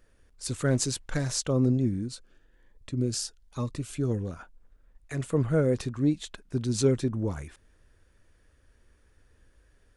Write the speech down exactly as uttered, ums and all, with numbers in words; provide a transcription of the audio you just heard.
Sir Francis passed on the news to Miss Altifiorla, and from her it had reached the deserted wife.